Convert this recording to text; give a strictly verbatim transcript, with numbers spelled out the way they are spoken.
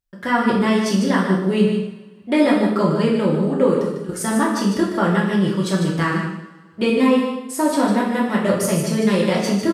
Cao hiện nay chính là Hùng Win. Đây là một cổng game nổ hũ đổi thực được ra mắt chính thức vào năm hai nghìn không trăm mười tám. Đến nay, sau tròn năm năm hoạt động, sảnh chơi này đã chính thức